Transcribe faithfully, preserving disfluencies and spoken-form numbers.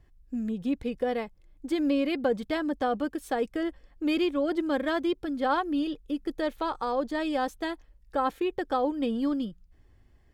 मिगी फिकर ऐ जे मेरे बजटै मताबक साइकल मेरी रोजमर्रा दी पंजाह् मील इक तरफा आओ जाई आस्तै काफी टकाऊ नेईं होनी।